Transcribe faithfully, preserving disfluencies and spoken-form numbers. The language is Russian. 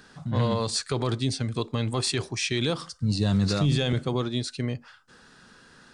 mm-hmm. э, с кабардинцами в тот момент во всех ущельях. С князьями, с да. С князьями кабардинскими.